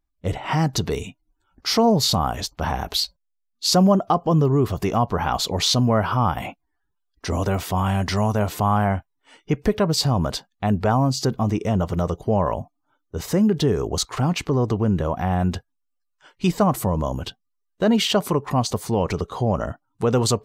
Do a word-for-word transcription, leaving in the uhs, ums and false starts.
It had to be. Troll-sized, perhaps. Someone up on the roof of the opera house or somewhere high. Draw their fire, draw their fire. He picked up his helmet and balanced it on the end of another quarrel. The thing to do was crouch below the window and... He thought for a moment. Then he shuffled across the floor to the corner, where there was a